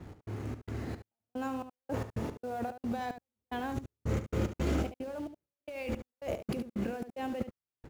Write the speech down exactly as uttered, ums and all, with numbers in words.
നമ്മൾ ഇവിടെ ബാക്കാണ്. ഇവിടെ എനിക്ക് വിഡ്രോ ചെയ്യാൻ പറ്റും.